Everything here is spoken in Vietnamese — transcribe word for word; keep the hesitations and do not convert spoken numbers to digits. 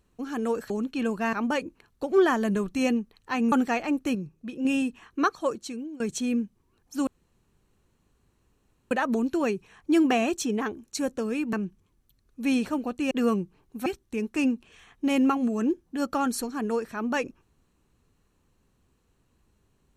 Hà Nội bốn ki lô gam khám bệnh. Cũng là lần đầu tiên anh con gái anh Tỉnh bị nghi mắc hội chứng người chim. Dù đã bốn tuổi nhưng bé chỉ nặng chưa tới năm. Vì không có tiền đường và biết tiếng Kinh nên mong muốn đưa con xuống Hà Nội khám bệnh.